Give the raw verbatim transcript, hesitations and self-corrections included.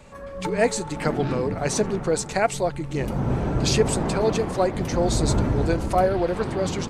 To exit decouple mode, I simply press caps lock again. The ship's intelligent flight control system will then fire whatever thrusters